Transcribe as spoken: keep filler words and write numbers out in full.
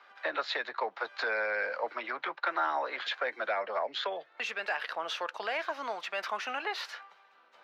En dat zet ik op, het, uh, op mijn YouTube-kanaal in gesprek met Ouder Amstel. Dus je bent eigenlijk gewoon een soort collega van ons. Je bent gewoon journalist.